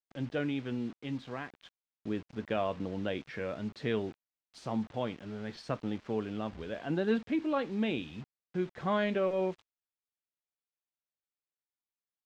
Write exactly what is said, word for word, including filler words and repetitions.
and don't even interact with the garden or nature until some point, and then they suddenly fall in love with it. And then there's people like me who kind of